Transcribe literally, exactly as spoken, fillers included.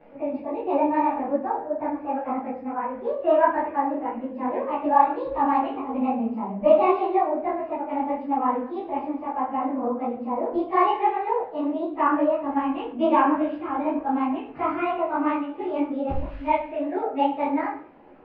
గుర్తుంచుకొని తెలంగాణ ప్రభుత్వం ఉత్తమ సేవ కనపరిచిన వారికి సేవా పథకాలను ప్రకటించారు. అటు వారిని కమాండెంట్ అభినందించారు. బెటాలియన్ లో ఉత్తమ సేవ కనపరిచిన వారికి ప్రశంసా పత్రాలు బహుకరించారు. ఈ కార్యక్రమంలో N V Kamayya commandant, B Ramakrishna అదనపు కమాండెంట్, సహాయక కమాండెంట్లు ఎం వీరయ్య, నర్సింగ్, వెంకన్న,